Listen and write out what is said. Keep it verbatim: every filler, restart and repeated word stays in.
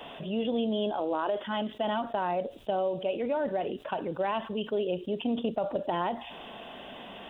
usually mean a lot of time spent outside. So get your yard ready. Cut your grass weekly if you can keep up with that.